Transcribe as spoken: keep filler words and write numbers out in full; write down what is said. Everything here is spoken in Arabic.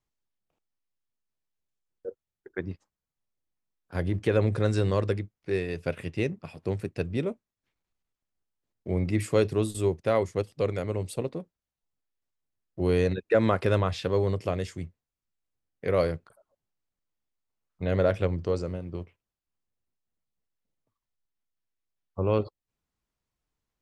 الفكرة دي هجيب كده، ممكن انزل النهارده اجيب آه، فرختين احطهم في التتبيله، ونجيب شويه رز وبتاع وشويه خضار نعملهم سلطه، ونتجمع كده مع الشباب ونطلع نشوي. ايه رايك؟ نعمل اكله من بتوع زمان دول. خلاص.